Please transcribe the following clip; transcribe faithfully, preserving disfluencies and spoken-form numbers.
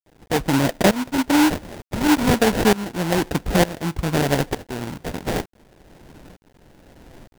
both in their own companies and how they can relate to prayer and provide experiences.